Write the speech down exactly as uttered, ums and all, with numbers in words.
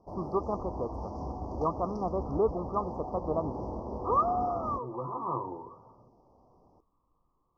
sous aucun prétexte. Et on termine avec le bon plan de cette fête de la musique. Oh, wow.